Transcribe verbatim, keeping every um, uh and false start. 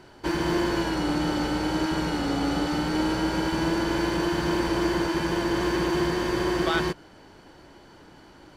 Fast.